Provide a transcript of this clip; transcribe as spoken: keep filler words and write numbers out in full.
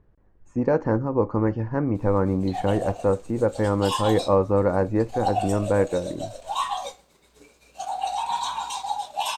زیرا تنها با کمک هم میتوانیم ریشه‌های اساسی و پیامدهای آزار و اذیت را از میان برداریم.